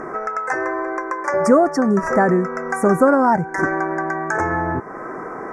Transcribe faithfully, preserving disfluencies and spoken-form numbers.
情緒に浸るそぞろ歩き。